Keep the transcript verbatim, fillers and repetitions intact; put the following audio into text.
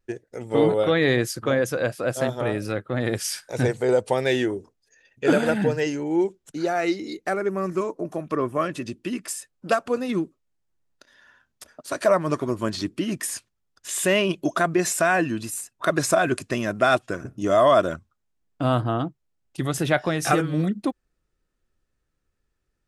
Con- Boa. Conheço, Bom, conheço essa, essa aham. empresa, conheço. Essa empresa da Poneiú. Eu lembro da Poneiú, e aí ela me mandou um comprovante de Pix da Poneiú. Só que ela mandou um comprovante de Pix sem o cabeçalho, de, o cabeçalho que tem a data e a hora. Aham. Que você já Ela, conhecia muito.